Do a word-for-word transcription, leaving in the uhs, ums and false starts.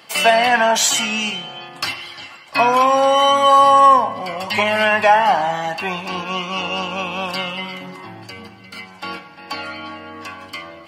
fantasy. Oh, can I dream?